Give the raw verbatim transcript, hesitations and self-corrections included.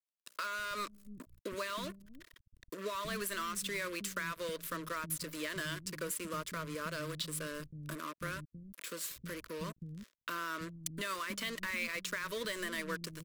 Um, well, while I was in Austria, we traveled from Graz to Vienna to go see La Traviata, which is a an opera, which was pretty cool. Um, no, I tend I, I traveled and then I worked at the